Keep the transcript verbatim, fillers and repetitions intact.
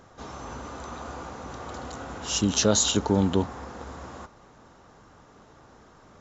сейчас секунду